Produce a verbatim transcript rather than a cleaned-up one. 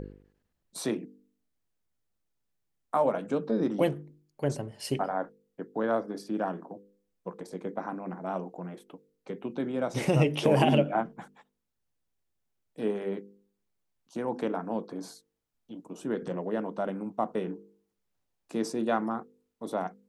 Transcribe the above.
Sí. Ahora, yo te diría, Cuéntame, sí. para que puedas decir algo, porque sé que estás anonadado con esto, que tú te vieras esta Claro. teoría, eh, quiero que la anotes, inclusive te lo voy a anotar en un papel, que se llama, o sea,